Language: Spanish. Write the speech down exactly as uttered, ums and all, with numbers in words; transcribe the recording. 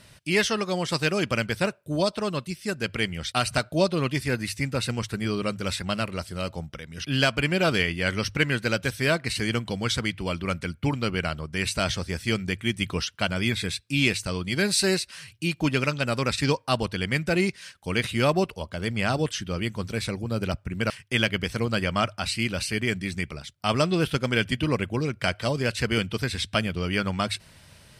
Y eso es lo que vamos a hacer hoy. Para empezar, cuatro noticias de premios. Hasta cuatro noticias distintas hemos tenido durante la semana relacionada con premios. La primera de ellas, los premios de la T C A, que se dieron como es habitual durante el turno de verano de esta asociación de críticos canadienses y estadounidenses, y cuyo gran ganador ha sido Abbott Elementary, Colegio Abbott o Academia Abbott, si todavía encontráis alguna de las primeras en la que empezaron a llamar así la serie en Disney Plus. Hablando de esto de cambiar el título, recuerdo el Cacao de H B O, entonces España, todavía no Max,